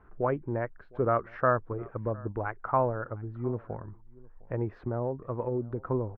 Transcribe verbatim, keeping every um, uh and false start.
white neck stood out sharply above the black collar of his uniform, and he smelled of eau de Cologne.